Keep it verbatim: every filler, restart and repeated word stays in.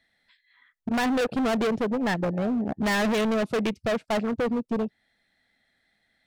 Mas meio que não adiantou de nada, né? Na reunião foi dito para os pais não permitirem